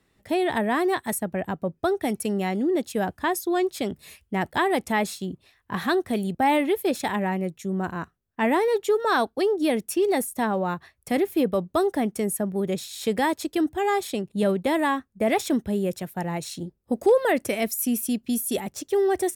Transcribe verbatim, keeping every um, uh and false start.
Kai a ranar Asabar a babban kantin ya nuna cewa kasuwancin na ƙara tashi a hankali bayan rufe shi a ranar Juma'a. A ranar Juma'a, ƙungiyar tilastawa ta rufe babban kantin saboda shiga cikin farashin yaudara da rashin fayyace farashi. Hukumar ta F C C P C a cikin wata